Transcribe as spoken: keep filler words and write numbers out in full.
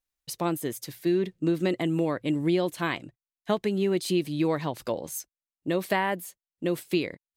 responses to food, movement, and more in real time, helping you achieve your health goals. No fads, no fear.